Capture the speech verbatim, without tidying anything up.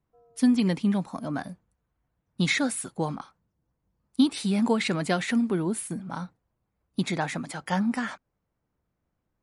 尊敬的听众朋友们，你社死过吗？你体验过什么叫生不如死吗？你知道什么叫尴尬？